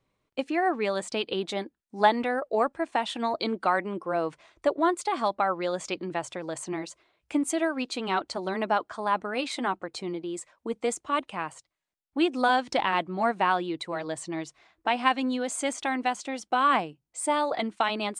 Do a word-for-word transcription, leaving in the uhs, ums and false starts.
If you're a real estate agent, lender, or professional in Garden Grove that wants to help our real estate investor listeners, consider reaching out to learn about collaboration opportunities with this podcast. We'd love to add more value to our listeners by having you assist our investors buy, sell, and finance